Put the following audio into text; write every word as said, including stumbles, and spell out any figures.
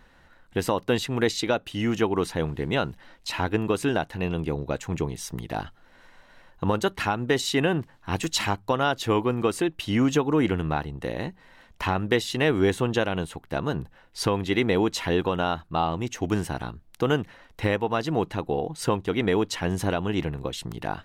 그래서 어떤 식물의 씨가 비유적으로 사용되면 작은 것을 나타내는 경우가 종종 있습니다. 먼저 담배 씨는 아주 작거나 적은 것을 비유적으로 이루는 말인데, 담배 씨의 외손자라는 속담은 성질이 매우 잘거나 마음이 좁은 사람 또는 대범하지 못하고 성격이 매우 잔 사람을 이루는 것입니다.